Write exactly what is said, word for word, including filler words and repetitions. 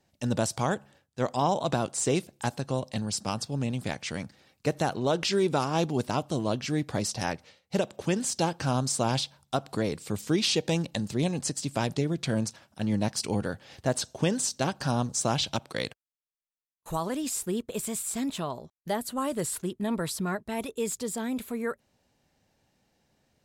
And the best part? They're all about safe, ethical, and responsible manufacturing. Get that luxury vibe without the luxury price tag. Hit up quince.com slash upgrade for free shipping and three sixty-five day returns on your next order. That's quince.com slash upgrade. Quality sleep is essential. That's why the Sleep Number Smart Bed is designed for your